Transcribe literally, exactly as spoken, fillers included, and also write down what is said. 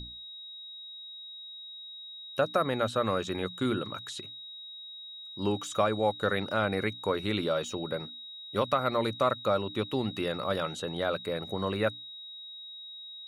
Tätä minä sanoisin jo kylmäksi. Luke Skywalkerin ääni rikkoi hiljaisuuden, jota hän oli tarkkaillut jo tuntien ajan sen jälkeen, kun oli jät...